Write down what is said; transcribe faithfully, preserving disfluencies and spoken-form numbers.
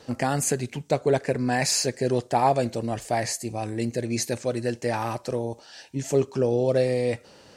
mancanza di tutta quella kermesse che ruotava intorno al festival, le interviste fuori del teatro, il folklore.